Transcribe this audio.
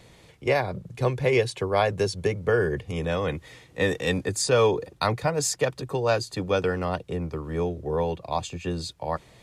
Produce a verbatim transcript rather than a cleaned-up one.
yeah, come pay us to ride this big bird, you know, and, and, and it's so I'm kind of skeptical as to whether or not in the real world ostriches are